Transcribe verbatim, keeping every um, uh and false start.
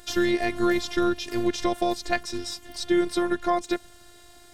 Tree and Grace Church in Wichita Falls, Texas. Students are under constant